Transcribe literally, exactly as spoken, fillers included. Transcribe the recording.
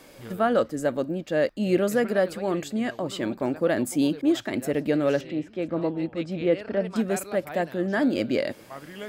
dwa loty zawodnicze i rozegrać łącznie osiem konkurencji. Mieszkańcy regionu oleszczyńskiego mogli podziwiać prawdziwy spektakl na niebie.